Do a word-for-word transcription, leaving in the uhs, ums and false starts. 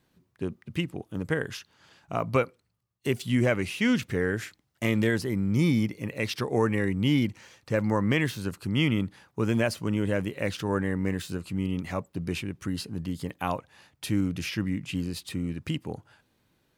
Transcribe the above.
the, the people in the parish. Uh, but if you have a huge parish and there's a need, an extraordinary need to have more ministers of communion, well, then that's when you would have the extraordinary ministers of communion help the bishop, the priest, and the deacon out to distribute Jesus to the people.